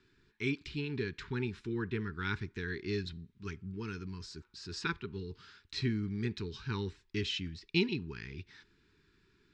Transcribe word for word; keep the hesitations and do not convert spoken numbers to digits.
eighteen to twenty-four demographic there is like one of the most susceptible to mental health issues anyway.